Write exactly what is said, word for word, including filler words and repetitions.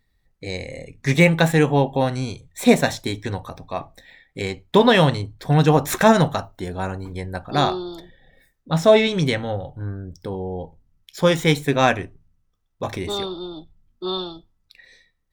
えー、具現化する方向に精査していくのかとか、えー、どのようにこの情報を使うのかっていう側の人間だから、うん、まあそういう意味でも、うんと、そういう性質があるわけですよ。うんうんうん